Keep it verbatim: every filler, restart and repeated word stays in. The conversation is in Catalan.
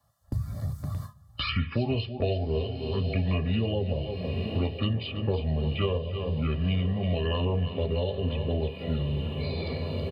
Si fores pobre, et donaria la mà, però tens per menjar i a mi no m'agrada emparar els balafians.